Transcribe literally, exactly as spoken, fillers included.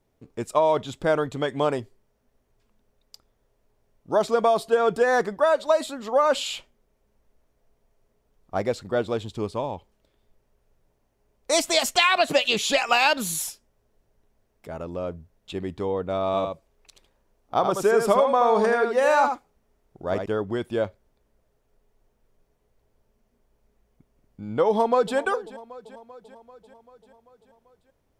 It's all just pandering to make money. Rush Limbaugh's still dead. Congratulations, Rush. I guess congratulations to us all. It's the establishment, you shitlabs. Gotta love Jimmy Doorknob. I'm, I'm a cis homo, homo, hell yeah. Right, right there with ya. No homo gender?